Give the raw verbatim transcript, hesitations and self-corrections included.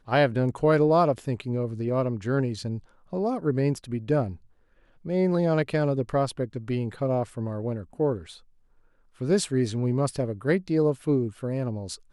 I have done quite a lot of thinking over the autumn journeys, and a lot remains to be done, mainly on account of the prospect of being cut off from our winter quarters. For this reason, we must have a great deal of food for animals